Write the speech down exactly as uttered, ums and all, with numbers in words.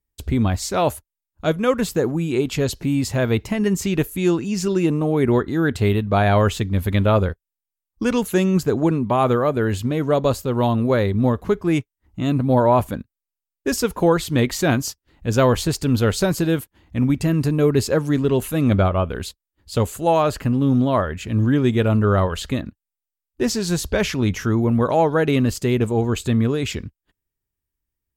P myself, I've noticed that we H S Ps have a tendency to feel easily annoyed or irritated by our significant other. Little things that wouldn't bother others may rub us the wrong way more quickly and more often. This, of course, makes sense, as our systems are sensitive and we tend to notice every little thing about others, so flaws can loom large and really get under our skin. This is especially true when we're already in a state of overstimulation.